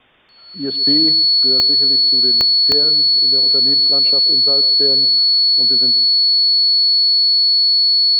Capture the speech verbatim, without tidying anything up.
I S B gehört sicherlich zu den Perlen in der Unternehmenslandschaft in Salzbergen und wir sind